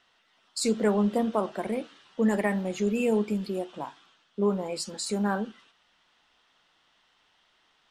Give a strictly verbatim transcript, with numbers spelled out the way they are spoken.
Si ho preguntem pel carrer, una gran majoria ho tindria clar: l'una és nacional.